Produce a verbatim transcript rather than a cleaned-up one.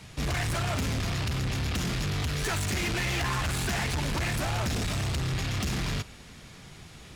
Just keep me out of sight, winter.